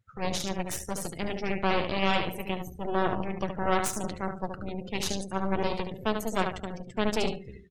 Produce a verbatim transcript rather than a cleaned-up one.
Creation of explicit imagery by A I is against the law under the Harassment, Harmful Communications and Related Offences Act twenty twenty.